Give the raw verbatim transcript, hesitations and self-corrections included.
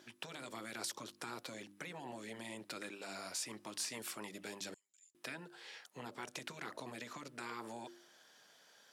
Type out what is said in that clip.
cultura dopo aver ascoltato il primo movimento della Simple Symphony di Benjamin Britten, una partitura, come ricordavo,